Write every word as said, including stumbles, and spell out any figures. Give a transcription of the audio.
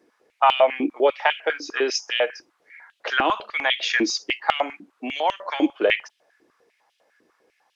um, what happens is that cloud connections become more complex